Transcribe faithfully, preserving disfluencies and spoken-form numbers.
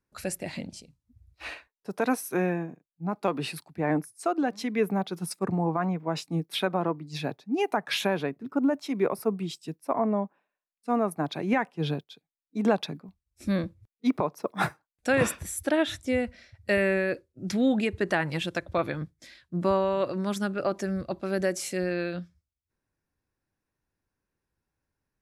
kwestia chęci. To teraz y, na tobie się skupiając, co dla ciebie znaczy to sformułowanie właśnie trzeba robić rzeczy? Nie tak szerzej, tylko dla ciebie osobiście. Co ono, co ono oznacza? Jakie rzeczy? I dlaczego? Hmm. I po co? To jest strasznie y, długie pytanie, że tak powiem, bo można by o tym opowiadać... Y,